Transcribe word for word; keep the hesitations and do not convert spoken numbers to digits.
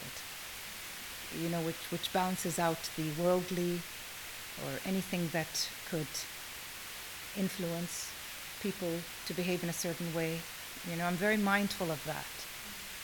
you know, which, which balances out the worldly or anything that could influence people to behave in a certain way. You know, I'm very mindful of that.